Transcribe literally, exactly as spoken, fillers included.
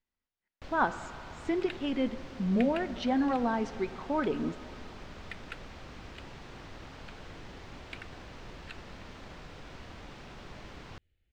plus syndicated more generalized recordings